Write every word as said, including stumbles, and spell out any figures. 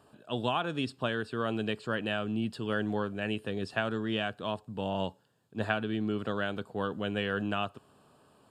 a lot of these players who are on the Knicks right now need to learn more than anything is how to react off the ball and how to be moving around the court when they are not the